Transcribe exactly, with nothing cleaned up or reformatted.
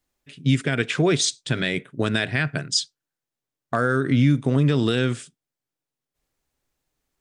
you've got a choice to make when that happens. Are you going to live